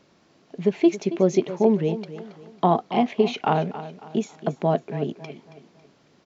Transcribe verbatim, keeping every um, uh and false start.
The fixed deposit home rate, or F H R, is a board rate.